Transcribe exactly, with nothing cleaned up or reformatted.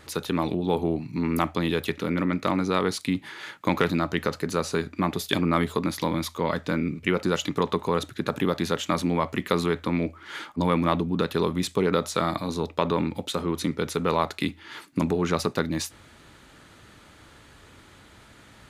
v podstate mal úlohu naplniť aj tieto environmentálne záväzky. Konkrétne napríklad, keď zase mám to stiahnuť na východné Slovensko, aj ten privatizačný protokol, respektíve tá privatizačná zmluva prikazuje tomu novému nadobúdateľovi vysporiadať sa s odpadom obsahujúcim pé cé bé látky. No bohužiaľ sa tak nestalo.